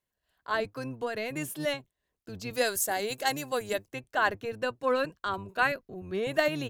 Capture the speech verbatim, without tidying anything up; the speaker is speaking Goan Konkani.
आयकून बरें दिसलें. तुजी वेवसायीक आनी वैयक्तीक कारकीर्द पळोवन आमकांय उमेद आयली.